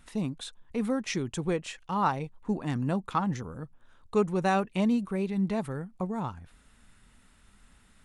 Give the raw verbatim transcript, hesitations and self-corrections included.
thinks, a virtue to which I, who am no conjurer, could without any great endeavour arrive.